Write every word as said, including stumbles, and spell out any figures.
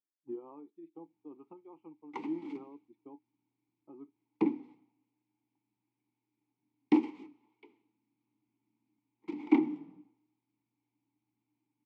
Ja, ich, ich glaube, das habe ich auch schon von vielen gehört. Ich glaube, also